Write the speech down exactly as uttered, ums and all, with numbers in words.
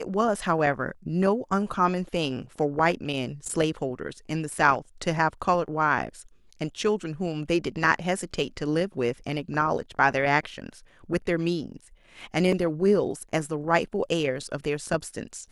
It was, however, no uncommon thing for white men, slaveholders in the South, to have colored wives and children whom they did not hesitate to live with and acknowledge by their actions, with their means, and in their wills as the rightful heirs of their substance.